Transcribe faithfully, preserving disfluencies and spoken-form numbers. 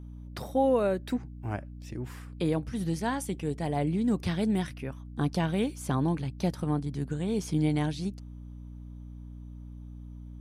trop euh, tout. Ouais, c'est ouf. Et en plus de ça, c'est que t'as la Lune au carré de Mercure. Un carré, c'est un angle à quatre-vingt-dix degrés et c'est une énergie